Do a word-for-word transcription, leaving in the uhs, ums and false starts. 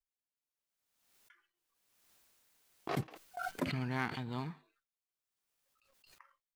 Ahora hago